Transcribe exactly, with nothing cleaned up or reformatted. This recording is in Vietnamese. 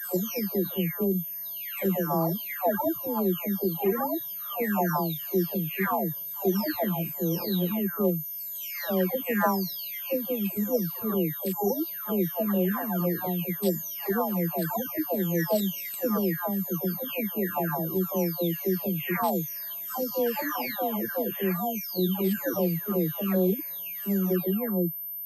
Kính thưa quý vị xem, trong thời đó, sản xuất cho người không tiền cũ đó, không đảm bảo về phần khí thải, cũng rất cần hạn chế ô nhiễm môi trường. Theo các chuyên gia, chương trình thí điểm thay đổi xe cũ để xe mới mà Hà Nội đang thực hiện cũng là một giải pháp thúc đẩy người dân chuyển đổi sang sử dụng các phương tiện đảm bảo yêu cầu về tiêu chuẩn khí thải. Xe cũ cũng hãng xe hỗ trợ từ hai đến bốn triệu đồng khi đổi xe mới, nhưng đối với nhiều người